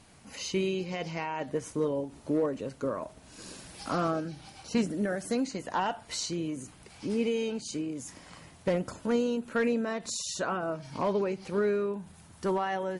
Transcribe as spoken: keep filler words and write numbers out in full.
she had had this little gorgeous girl. Um, she's nursing. She's up. She's eating. She's been clean pretty much uh, all the way through. Delilah